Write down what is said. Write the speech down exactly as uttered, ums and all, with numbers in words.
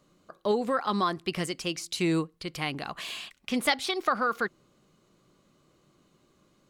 over a month because it takes two to tango. Conception for her for